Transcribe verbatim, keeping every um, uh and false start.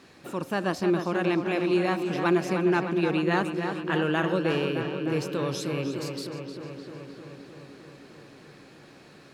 forzadas en mejorar la empleabilidad pues van a ser una prioridad a lo largo de, de estos eh, meses.